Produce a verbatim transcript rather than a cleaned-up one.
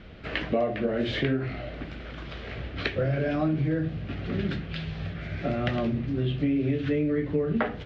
Bob Grice here. Brad Allen here. Um, this meeting is being recorded.